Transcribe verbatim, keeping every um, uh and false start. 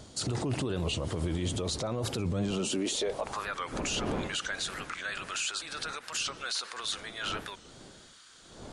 do kultury, można powiedzieć, do stanu, w którym będzie rzeczywiście odpowiadał potrzebom mieszkańców Lublina i Lubelszczyzny. I do tego potrzebne jest to porozumienie, żeby